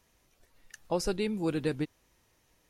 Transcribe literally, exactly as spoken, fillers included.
Außerdem wurde der